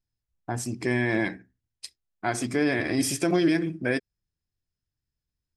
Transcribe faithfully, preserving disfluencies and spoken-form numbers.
Así que, así que hiciste muy bien. De